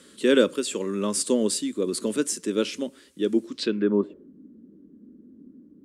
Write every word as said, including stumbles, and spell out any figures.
qui elle après sur l'instant aussi, quoi, parce qu'en fait c'était vachement, il y a beaucoup de scènes d'émotion.